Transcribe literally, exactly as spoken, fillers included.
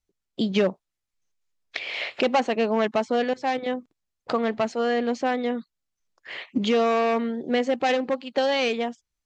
y yo. ¿Qué pasa? Que con el paso de los años, con el paso de los años, yo mm, me separé un poquito de ellas